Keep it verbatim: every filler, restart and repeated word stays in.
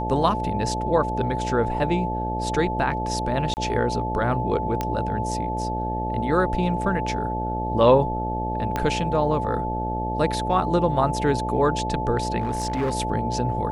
The loftiness dwarfed the mixture of heavy, straight-backed Spanish chairs of brown wood with leathern seats, and European furniture, low and cushioned all over, like squat little monsters gorged to bursting with steel springs and horse